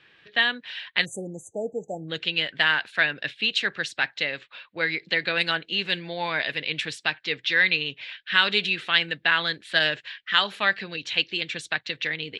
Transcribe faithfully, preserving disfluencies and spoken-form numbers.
them. And so in the scope of them looking at that from a feature perspective, where you're, they're going on even more of an introspective journey, how did you find the balance of how far can we take the introspective journey that